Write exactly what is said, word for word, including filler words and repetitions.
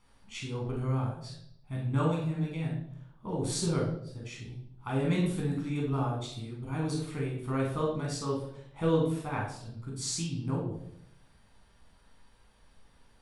She opened her eyes, and knowing him again, "Oh, sir," said she, "I am infinitely obliged to you, but I was afraid, for I felt myself held fast and could see no one."